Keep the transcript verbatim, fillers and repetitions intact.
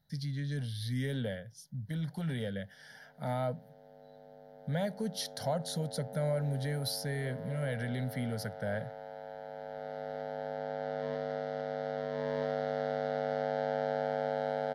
चीज़ें जो रियल है, बिल्कुल रियल है। आ, मैं कुछ थॉट सोच सकता हूँ और मुझे उससे यू नो एड्रेनलिन फील हो सकता है।